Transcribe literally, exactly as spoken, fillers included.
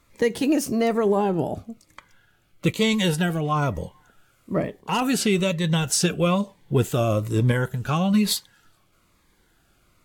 The king is never liable. The king is never liable. Right. Obviously, that did not sit well with uh, the American colonies.